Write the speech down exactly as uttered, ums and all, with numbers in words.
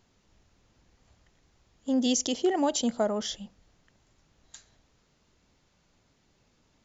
индийский фильм очень хороший